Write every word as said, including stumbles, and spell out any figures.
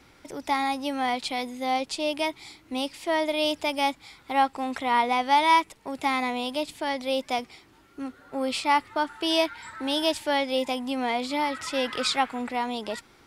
Utána gyümölcsöt, zöldséget, még földréteget, rakunk rá levelet, utána még egy földréteg, újságpapír, még egy földréteg, gyümölcs, zöldség, és rakunk rá még egy